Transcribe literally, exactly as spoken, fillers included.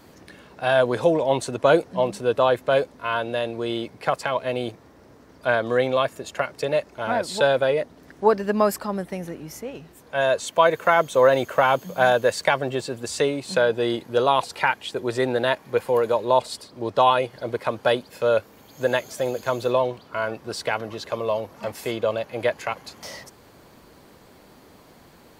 Uh, we haul it onto the boat, onto the dive boat, and then we cut out any uh, marine life that's trapped in it, uh, right. survey it. What are the most common things that you see? Uh, spider crabs or any crab. Mm-hmm. uh, they're scavengers of the sea, so mm-hmm. the, the last catch that was in the net before it got lost will die and become bait for the next thing that comes along, and the scavengers come along and feed on it and get trapped.